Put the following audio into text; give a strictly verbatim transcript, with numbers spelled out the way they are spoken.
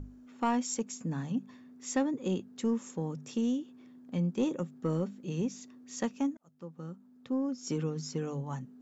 five six nine seven eight two four T and date of birth is second October two thousand one.